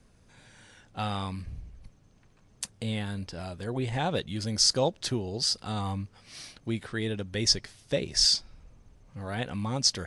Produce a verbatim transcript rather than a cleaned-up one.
Um, and uh, there we have it. Using Sculpt Tools, um, we created a basic face. All right, a monster.